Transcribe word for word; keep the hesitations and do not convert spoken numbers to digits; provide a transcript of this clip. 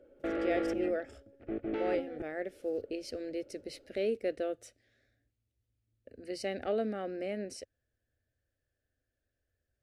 dat het juist heel erg mooi en waardevol is om dit te bespreken. Dat we zijn allemaal mens.